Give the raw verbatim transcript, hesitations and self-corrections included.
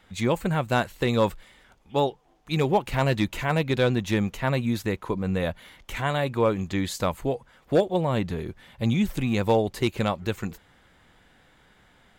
Do you often have that thing of, well, you know, what can I do? Can I go down the gym? Can I use the equipment there? Can I go out and do stuff? What what will I do? And you three have all taken up different...